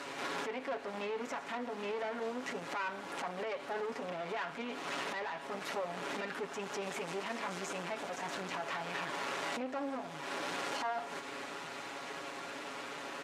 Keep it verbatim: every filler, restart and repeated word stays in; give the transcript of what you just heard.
จุดที่เกิดตรงนี้รู้จักท่านตรงนี้แล้วรู้ถึงความสำเร็จและรู้ถึงหลายอย่างที่หลายๆคนชมมันคือจริงๆสิ่งที่ท่านทำจริงๆให้กับประชาชนชาวไทยค่ะไม่ต้องห่วงเพราะ